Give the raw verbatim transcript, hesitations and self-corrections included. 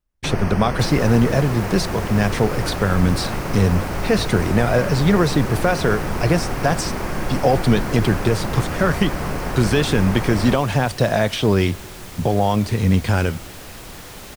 and Democracy, and then you edited this book, Natural Experiments in History. Now, as a university professor, I guess that's the ultimate interdisciplinary position, because you don't have to actually belong to any kind of